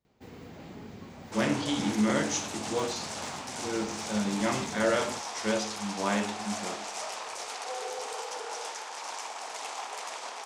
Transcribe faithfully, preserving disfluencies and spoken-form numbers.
When he emerged, it was with a young Arab dressed in white and black.